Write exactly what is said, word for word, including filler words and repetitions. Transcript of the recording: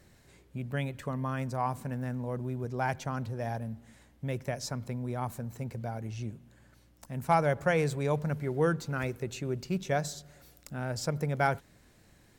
You'd bring it to our minds often, and then, Lord, we would latch onto that and make that something we often think about as you. And Father, I pray as we open up your word tonight that you would teach us uh, something about